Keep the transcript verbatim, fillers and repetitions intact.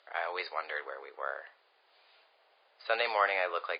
I always wondered where we were. Sunday morning I looked like